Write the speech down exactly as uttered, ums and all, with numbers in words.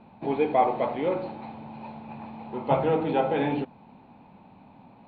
Usei para o Patriot, o Patriot que já fez